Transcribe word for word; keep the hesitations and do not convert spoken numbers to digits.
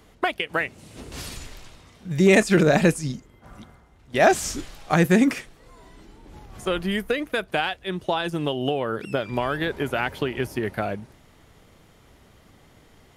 Make it rain. The answer to that is yes, I think. So do you think that that implies in the lore that Margit is actually Isekai?